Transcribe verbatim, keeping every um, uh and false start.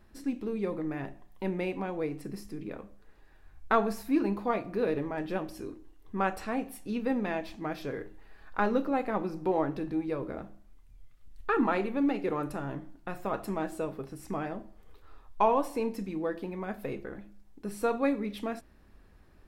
blue yoga mat and made my way to the studio. I was feeling quite good in my jumpsuit. My tights even matched my shirt. I looked like I was born to do yoga. I might even make it on time, I thought to myself with a smile. All seemed to be working in my favor. The subway reached my